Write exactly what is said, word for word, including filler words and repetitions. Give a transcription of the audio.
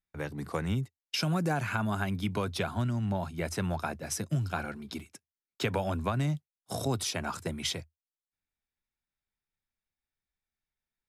منطبق می‌کنید، شما در هماهنگی با جهان و ماهیت مقدس اون قرار می‌گیرید که با عنوان خود شناخته میشه.